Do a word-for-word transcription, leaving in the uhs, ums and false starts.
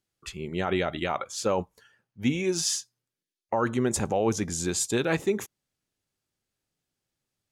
team, yada, yada, yada. So these arguments have always existed, I think,